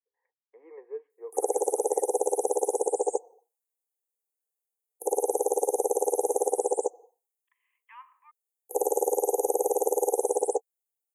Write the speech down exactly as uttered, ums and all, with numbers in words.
İyi midir? Yok.